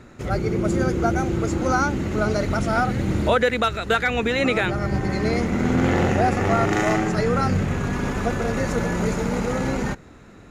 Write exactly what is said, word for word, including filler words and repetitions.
Lagi di posisi lagi belakang, bus pulang, pulang dari pasar. Oh, dari belakang mobil ini, Kang? Belakang mobil ini. Saya sempat bawa sayuran, sempat berhenti di sini dulu nih.